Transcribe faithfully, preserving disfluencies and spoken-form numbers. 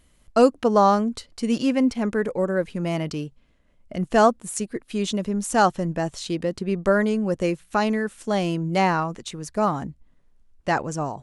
Oak belonged to the even-tempered order of humanity, and felt the secret fusion of himself and Bathsheba to be burning with a finer flame now that she was gone. That was all.